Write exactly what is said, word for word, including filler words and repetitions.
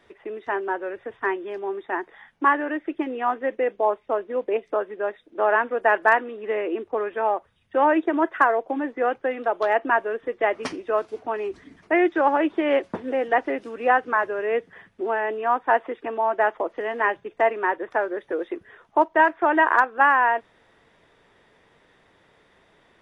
میشن، مدارس سنگی ما میشن. مدارسی که نیاز به بازسازی و بهسازی دارن رو در بر میگیره این پروژه ها. جاهایی که ما تراکم زیاد داریم و باید مدارس جدید ایجاد بکنیم و یه جاهایی که به علت دوری از مدارس نیاز هستش که ما در فاصله نزدیکتری مدرسه رو داشته باشیم. خب در سال اول